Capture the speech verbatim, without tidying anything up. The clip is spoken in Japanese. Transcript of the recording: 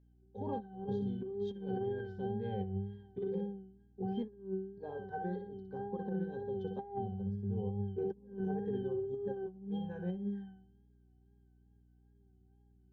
コロナのし YouTuber が入学したんで、え、お昼が食べ、学校で食べるようになったらちょっと後になったんですけど、え、どうやって食べてるのって言ったら、みんなね、